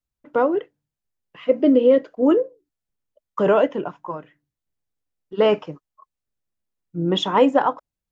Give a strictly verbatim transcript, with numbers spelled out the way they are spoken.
باور احب ان هي تكون قراءة الافكار، لكن مش عايزة اقرا